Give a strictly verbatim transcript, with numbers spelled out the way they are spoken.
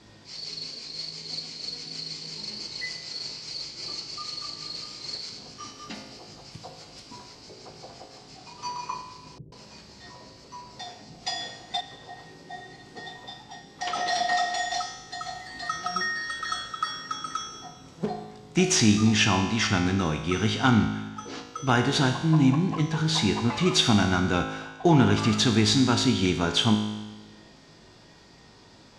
Die Ziegen schauen die Schlange neugierig an. Beide Seiten nehmen interessiert Notiz voneinander, ohne richtig zu wissen, was sie jeweils vom